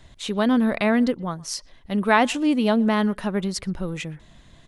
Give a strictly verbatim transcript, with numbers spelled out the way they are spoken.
She went on her errand at once, and gradually the young man recovered his composure.